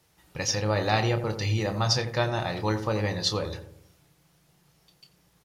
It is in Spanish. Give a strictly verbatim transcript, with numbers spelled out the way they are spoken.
Preserva el área protegida más cercana al Golfo de Venezuela.